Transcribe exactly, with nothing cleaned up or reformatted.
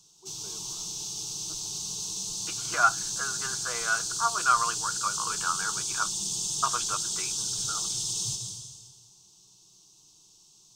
We stay around. Yeah, I was gonna say, uh, it's probably not really worth going all the way down there, but you have other stuff in Dayton, so...